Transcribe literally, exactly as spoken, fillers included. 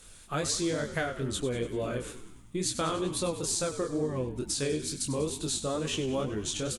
I see our captain's way of life. He's found himself a separate world that saves its most astonishing wonders just